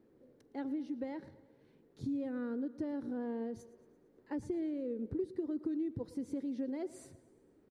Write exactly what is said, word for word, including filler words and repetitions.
Hervé Joubert, qui est un auteur assez plus que reconnu pour ses séries jeunesse.